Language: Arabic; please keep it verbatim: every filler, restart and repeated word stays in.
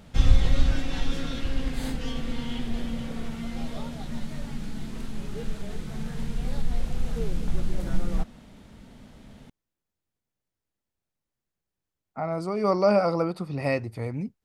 انا ذوقي والله اغلبيته في الهادي، فاهمني.